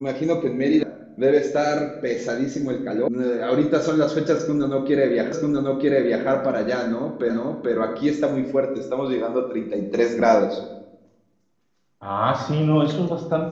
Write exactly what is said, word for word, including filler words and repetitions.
Imagino que en Mérida debe estar pesadísimo el calor. Eh, ahorita son las fechas que uno no quiere viajar, que uno no quiere viajar para allá, ¿no? Pero, ¿no? Pero aquí está muy fuerte, estamos llegando a treinta y tres grados. Ah, sí, no, eso es bastante